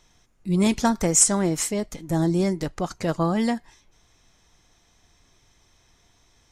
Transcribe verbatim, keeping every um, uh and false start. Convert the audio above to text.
Une implantation est faite dans l'île de Porquerolles